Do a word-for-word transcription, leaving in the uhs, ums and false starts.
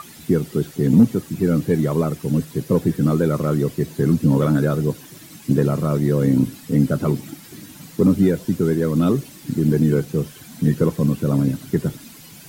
Cierto es que muchos quisieran ser y hablar como este profesional de la radio, que es el último gran hallazgo de la radio en, en Cataluña. Buenos días, Tito de Diagonal. Bienvenido a estos micrófonos de la mañana. ¿Qué tal?